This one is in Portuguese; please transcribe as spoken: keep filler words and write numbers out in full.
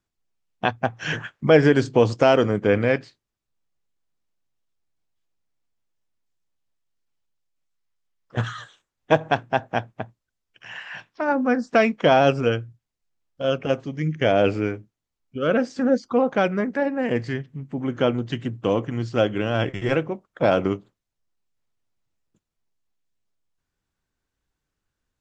Mas eles postaram na internet? Ah, mas está em casa. Ela tá tudo em casa. Agora, se tivesse colocado na internet, publicado no TikTok, no Instagram, aí era complicado.